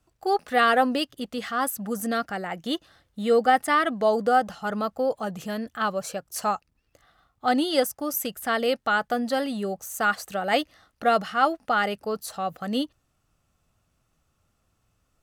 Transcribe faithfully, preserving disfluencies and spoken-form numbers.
को प्रारम्भिक इतिहास बुझ्नका लागि योगाचार बौद्ध धर्मको अध्ययन आवश्यक छ अनि यसको शिक्षाले पातञ्जल योगशास्त्रलाई प्रभाव पारेको छ भनी